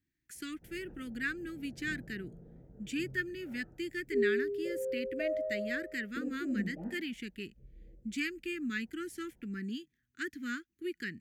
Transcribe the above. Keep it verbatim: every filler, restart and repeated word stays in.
Software પ્રોગ્રામનો વિચાર કરો જે તમને વ્યક્તિગત નાણાકીય સ્ટેટમેન્ટ તૈયાર કરવામાં મદદ કરી શકે, જેમ કે માઇક્રોસોફ્ટ મની અથવા ક્વિકન.